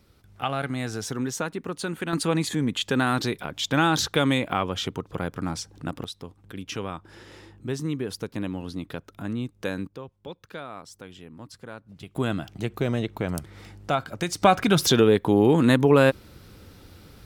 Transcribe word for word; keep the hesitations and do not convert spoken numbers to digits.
Alarm je ze sedmdesát procent financovaný svými čtenáři a čtenářkami a vaše podpora je pro nás naprosto klíčová. Bez ní by ostatně nemohl vznikat ani tento podcast, takže moc krát děkujeme. Děkujeme, děkujeme. Tak a teď zpátky do středověku, nebole